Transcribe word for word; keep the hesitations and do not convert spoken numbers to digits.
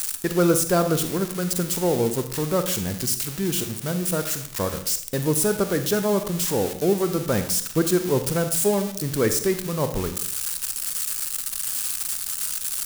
It will establish workmen's control over production and distribution of manufactured products, and will set up a general control over the banks, which it will transform into a state monopoly.